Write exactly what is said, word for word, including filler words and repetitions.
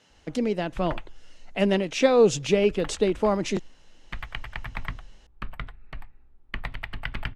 Give me that phone. And then it shows Jake at State Farm, and she's